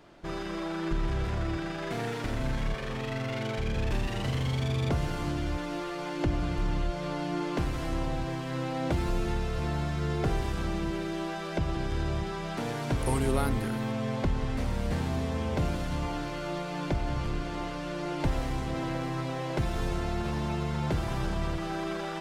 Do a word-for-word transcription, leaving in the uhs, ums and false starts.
Onulander.